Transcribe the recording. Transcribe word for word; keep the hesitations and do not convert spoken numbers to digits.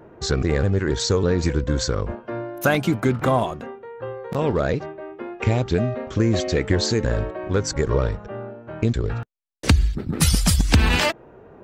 And the animator is so lazy to do so. Thank you, good God. All right. Captain, please take your seat and let's get right into it.